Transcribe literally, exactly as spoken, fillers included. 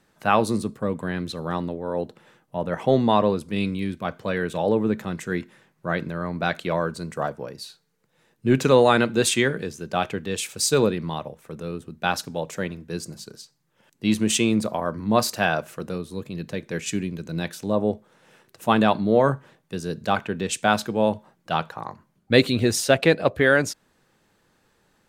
thousands of programs around the world, while their home model is being used by players all over the country, right in their own backyards and driveways. New to the lineup this year is the Doctor Dish facility model for those with basketball training businesses. These machines are must-have for those looking to take their shooting to the next level. To find out more, visit D R dish basketball dot com. Making his second appearance